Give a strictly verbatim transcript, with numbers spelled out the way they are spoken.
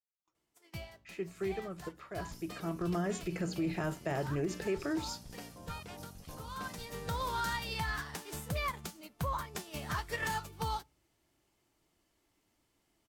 Should freedom of the press be compromised because we have bad newspapers?